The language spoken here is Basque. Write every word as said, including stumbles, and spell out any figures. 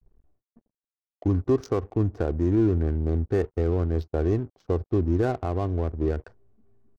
Kultur sorkuntza dirudunen menpe egon ez dadin sortu dira abangoardiak.